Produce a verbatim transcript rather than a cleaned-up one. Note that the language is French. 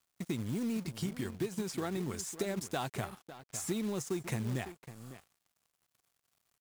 Everything you need to keep your business running with Stamps dot com. Seamlessly connect.